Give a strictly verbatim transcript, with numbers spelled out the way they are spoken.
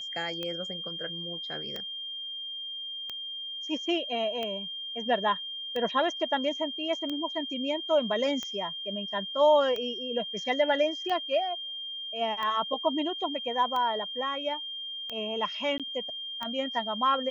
calles, vas a encontrar mucha vida. Sí, sí, eh, eh, es verdad. Pero sabes que también sentí ese mismo sentimiento en Valencia, que me encantó, y, y lo especial de Valencia, que eh, a pocos minutos me quedaba la playa, eh, la gente también tan amable.